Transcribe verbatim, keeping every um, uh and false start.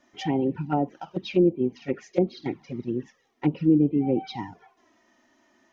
Training provides opportunities for extension activities and community reach out.